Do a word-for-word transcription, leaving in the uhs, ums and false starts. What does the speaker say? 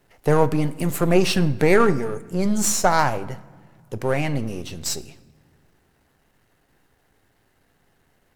There will be an information barrier inside the branding agency.